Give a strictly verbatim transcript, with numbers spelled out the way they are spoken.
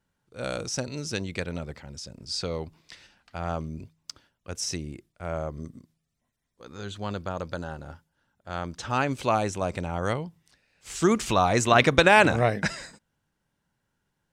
uh, sentence and you get another kind of sentence. So um, let's see. Um, there's one about a banana. Um, time flies like an arrow. Fruit flies like a banana. Right.